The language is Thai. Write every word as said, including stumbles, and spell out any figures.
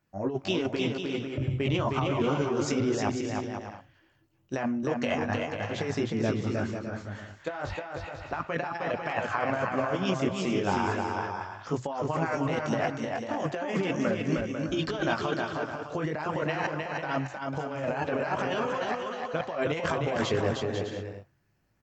อ๋อลูกี้ปีปีนี้ของเขาเยอะคือ ซี ดี แรมแรมลูกแก่นะไม่ใช่ ซี ดี แรมก็รับไปได้แปดครั้งนะหนึ่งร้อยยี่สิบสี่ล้านคือฟอร์มค่อนข้างเด็ดเลยผมจะไม่ผิดเหมือนอีเกิลนะเขาจะควรจะได้คนนี้ตามตามโพยนะแต่ไม่ได้ใครแล้วปล่อยนี้เขาปล่อยเฉยๆ